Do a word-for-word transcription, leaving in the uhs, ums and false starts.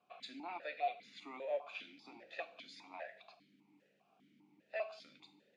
To navigate through options and click to select. Exit.